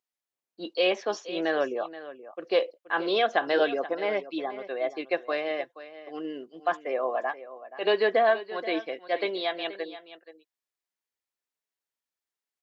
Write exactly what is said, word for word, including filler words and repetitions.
Y eso sí me dolió, porque a mí, o sea, me dolió que me despidan, no te voy a decir que fue un, un paseo, ¿verdad? Pero yo ya, como te dije, ya tenía mi emprendimiento.